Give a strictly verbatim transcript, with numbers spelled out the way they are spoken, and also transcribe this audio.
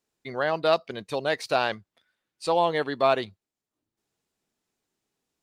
Roundup. And until next time, so long, everybody.